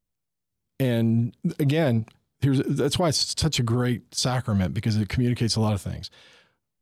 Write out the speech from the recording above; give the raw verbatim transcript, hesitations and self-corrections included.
And again, here's, that's why it's such a great sacrament, because it communicates a lot of things.